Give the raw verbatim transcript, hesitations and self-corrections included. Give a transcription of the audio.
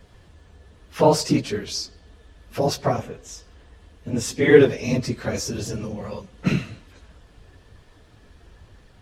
false teachers, false prophets, and the spirit of Antichrist that is in the world.